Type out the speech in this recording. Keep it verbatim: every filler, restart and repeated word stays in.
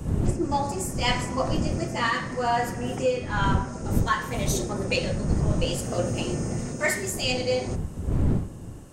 Multi-steps, what we did with that was we did uh, a flat finish on the base, what we call a base coat of paint. First we sanded it,